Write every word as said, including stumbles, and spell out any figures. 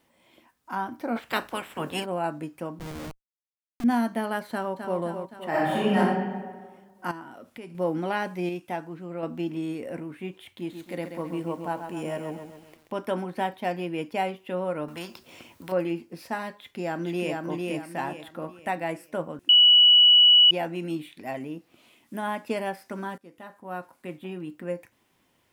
A troška poškodilo, aby to bolo. Nádala sa okolo čažina. A keď bol mladý, tak už urobili ružičky z krepového papieru. Potom už začali, viete aj z čoho robiť. Boli sáčky a mlieko v tých sáčkoch. Tak aj z toho ja vymýšľali. No a teraz to máte takú, ako keď živý kvet.